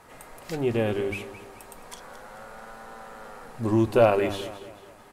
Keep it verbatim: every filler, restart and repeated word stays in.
Annyira erős. Brutális.